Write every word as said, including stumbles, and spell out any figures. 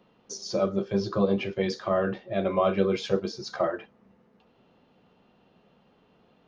of the physical interface card and a modular services card.